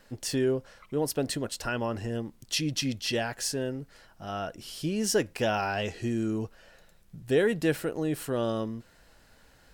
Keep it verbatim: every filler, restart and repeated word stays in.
Two, we won't spend too much time on him. G G Jackson. Uh, he's a guy who, very differently from